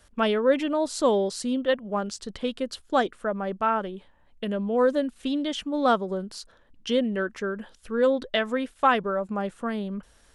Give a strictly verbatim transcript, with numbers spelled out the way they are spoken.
My original soul seemed at once to take its flight from my body. In a more than fiendish malevolence, Jinn nurtured, thrilled every fibre of my frame.